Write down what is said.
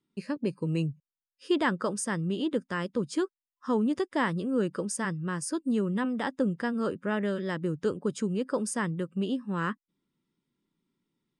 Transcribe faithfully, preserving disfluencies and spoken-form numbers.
khác biệt của mình. Khi Đảng Cộng sản Mỹ được tái tổ chức, hầu như tất cả những người Cộng sản mà suốt nhiều năm đã từng ca ngợi Brother là biểu tượng của chủ nghĩa Cộng sản được Mỹ hóa.